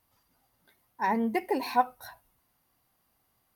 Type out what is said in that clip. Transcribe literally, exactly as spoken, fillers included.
عندك الحق.